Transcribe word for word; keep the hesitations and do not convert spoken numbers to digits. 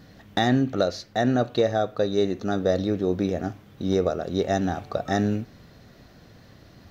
N plus N, अब क्या है आपका ये जितना वैल्यू जो भी है ना, ये वाला ये एन है आपका, एन